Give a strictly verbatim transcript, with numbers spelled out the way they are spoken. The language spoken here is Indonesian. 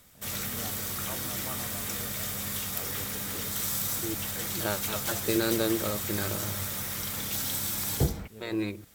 Nah, pasti nonton kalau final. Menik.